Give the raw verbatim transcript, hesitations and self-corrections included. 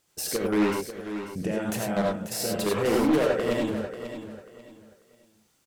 Discovery Downtown Center. Hey, we are in